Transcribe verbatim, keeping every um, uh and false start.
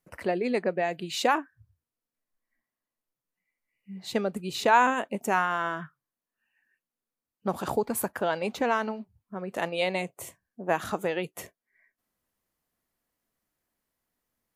כללי לגבי הגישה שמדגישה את הנוכחות הסקרנית שלנו, המתעניינת והחברית.